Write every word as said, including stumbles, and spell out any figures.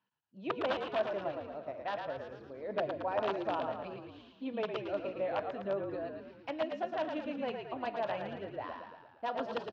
You may question like, "Okay, that person's weird, like, why they saw at me?" You may think, "Okay, they're up to no good." And then sometimes you think like, "Oh my god, I needed that. That was just